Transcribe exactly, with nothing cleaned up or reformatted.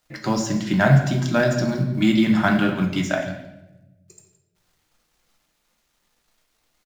Sektors sind Finanzdienstleistungen, Medienhandel und Design.